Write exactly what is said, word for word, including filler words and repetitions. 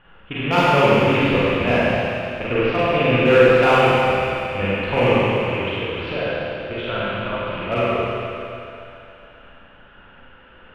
He did not know the police what he meant, but there was something in the very sound of it, and in the tone of it, which it was said, which turned him to be ugly.